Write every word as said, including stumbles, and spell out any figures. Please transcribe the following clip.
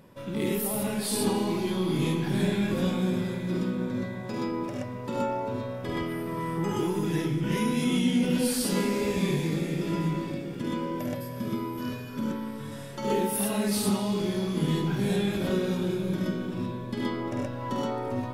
If I saw you in heaven, would it be the same? If I saw you